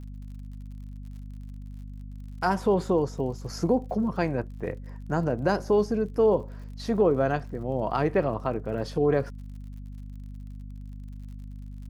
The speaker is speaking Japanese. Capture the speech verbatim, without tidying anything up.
あ、そうそうそうそう、すごく細かいんだって。なんだ、だ、そうすると、主語を言わなくても相手がわかるから省略